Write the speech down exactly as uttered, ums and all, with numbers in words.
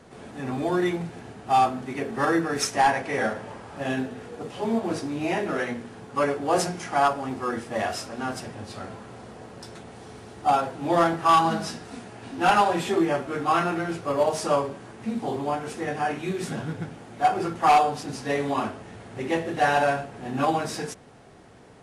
In the morning, um, you get very, very static air. And the plume was meandering, but it wasn't traveling very fast, and that's a concern. Uh, more on Collins. Not only should we have good monitors, but also people who understand how to use them. That was a problem since day one. They get the data, and no one sits